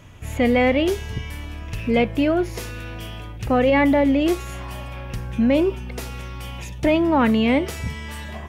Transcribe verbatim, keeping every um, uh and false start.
celery, lettuce, coriander leaves, mint, spring onion,